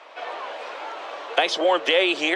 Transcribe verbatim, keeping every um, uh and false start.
Nice warm day here.